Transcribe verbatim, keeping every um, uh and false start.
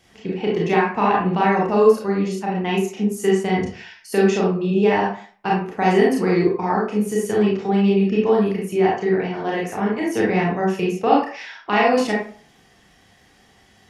you hit the jackpot in viral posts, or you just have a nice, consistent social media um, presence where you are consistently pulling in new people, and you can see that through your analytics on Instagram or Facebook. I always check